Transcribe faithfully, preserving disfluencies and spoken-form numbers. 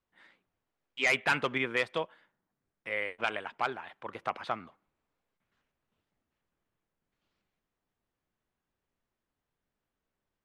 Y hay tantos vídeos de esto, eh, darle la espalda, es porque está pasando.